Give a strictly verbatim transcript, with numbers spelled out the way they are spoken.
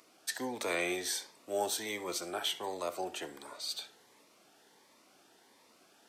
School days, Worsey was a national level gymnast.